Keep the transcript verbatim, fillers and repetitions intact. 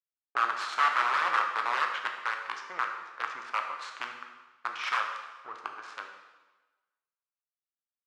And several later, but he actually cracked his hand as he fell asleep and shot was the descent.